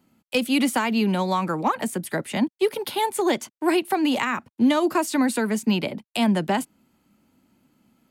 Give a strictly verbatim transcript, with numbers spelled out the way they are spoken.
If you decide you no longer want a subscription, you can cancel it right from the app. No customer service needed. And the best